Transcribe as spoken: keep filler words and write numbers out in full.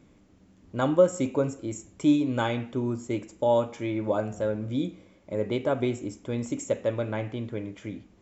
number sequence is T nine two six four three one seven V and the database is twenty six September nineteen twenty three